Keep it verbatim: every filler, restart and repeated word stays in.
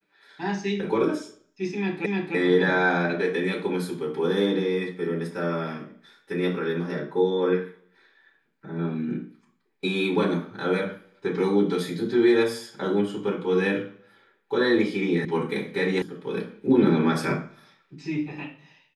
Ah, ¿Te sí, acuerdas? sí, sí, me acuerdo, sí, me acuerdo, me acuerdo. Era que tenía como superpoderes, pero él estaba, tenía problemas de alcohol. Am, y bueno, a ver, te pregunto, si tú tuvieras algún superpoder, ¿cuál elegirías? ¿Por qué? ¿Qué harías superpoder? Uno nomás, ¿ah? Sí.